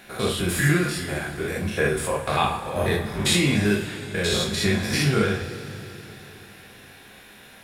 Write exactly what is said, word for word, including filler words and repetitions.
Kostet Fyreti er blevet anklaget for drab og den politienhed, som betjente tilhørte.